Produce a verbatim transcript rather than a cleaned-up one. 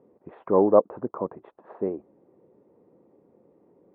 He strolled up to the cottage to see.